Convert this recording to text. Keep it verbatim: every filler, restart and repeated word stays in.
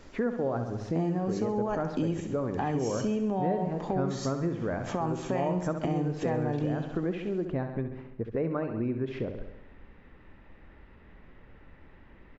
Cheerful as a sand flea at the prospect of going ashore, Ned had come from his rest from with a small company of the sailors to ask permission of the captain if they might leave the ship.